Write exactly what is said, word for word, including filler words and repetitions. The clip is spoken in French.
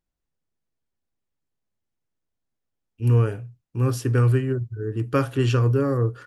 Ouais, non, c'est merveilleux. Euh, Les parcs, les jardins.